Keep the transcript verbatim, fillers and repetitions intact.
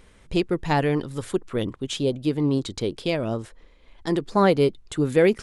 paper pattern of the footprint which he had given me to take care of, and applied it to a very